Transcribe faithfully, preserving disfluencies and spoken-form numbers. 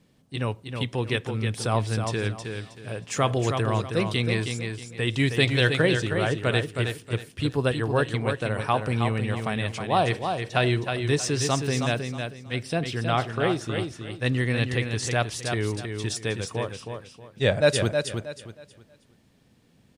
you know, you know people get people themselves, get themselves into, into uh, trouble, trouble with their own thinking, own thinking is, is they do they think do they're think crazy, they're crazy, right? But if, but if, if, if people that you're working with that are helping you in your financial life tell you this is something that makes sense, you're not crazy, then you're going to take the steps to to stay the course. Yeah, that's what that's what that's what.